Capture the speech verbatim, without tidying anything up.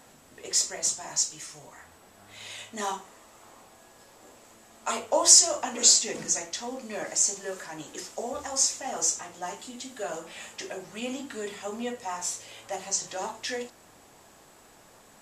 express past before. Now, I also understood, because I told Nur, I said, look honey, if all else fails, I'd like you to go to a really good homeopath that has a doctorate